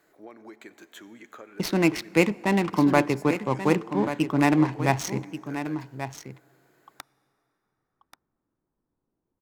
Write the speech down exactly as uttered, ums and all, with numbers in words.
Es una experta en el combate cuerpo a cuerpo y con armas láser.